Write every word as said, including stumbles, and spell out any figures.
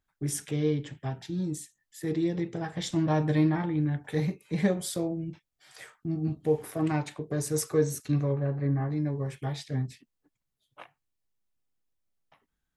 o skate, o patins, seria ali pela questão da adrenalina, porque eu sou um, um pouco fanático por essas coisas que envolvem adrenalina, eu gosto bastante.